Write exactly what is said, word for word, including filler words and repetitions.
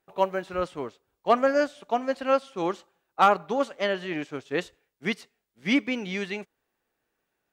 conventional source. Conventional, conventional source are those energy resources which we've been using